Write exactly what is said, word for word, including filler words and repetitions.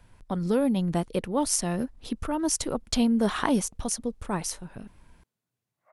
On learning that it was so, he promised to obtain the highest possible price for her.